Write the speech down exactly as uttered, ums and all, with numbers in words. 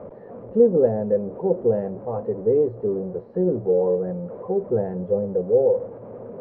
Cleveland and Copeland parted ways during the Civil War when Copeland joined the war.